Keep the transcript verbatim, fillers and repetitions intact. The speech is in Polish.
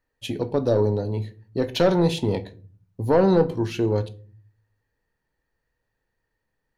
opadały na nich, jak czarny śnieg, wolno pruszyła